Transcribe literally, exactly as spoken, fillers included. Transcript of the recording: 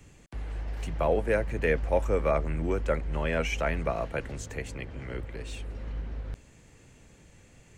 Die Bauwerke der Epoche waren nur dank neuer Steinbearbeitungstechniken möglich.